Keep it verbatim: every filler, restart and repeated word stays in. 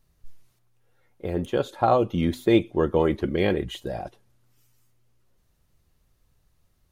And just how do you think we're going to manage that?